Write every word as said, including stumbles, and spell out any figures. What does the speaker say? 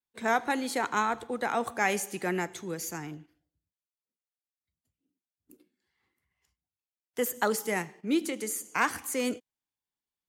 körperlicher Art oder auch geistiger Natur sein. Das aus der Mitte des achtzehnten